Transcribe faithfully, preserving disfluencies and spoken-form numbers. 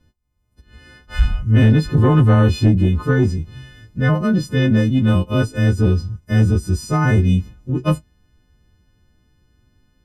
Man, this coronavirus shit getting crazy. Now, understand that, you know, us as a as a society, we, uh,